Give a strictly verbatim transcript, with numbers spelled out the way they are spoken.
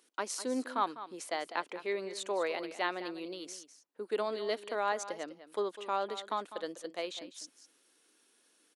"I soon come," he said, after hearing the story and examining Eunice, who could only lift her eyes to him, full of childish confidence and patience.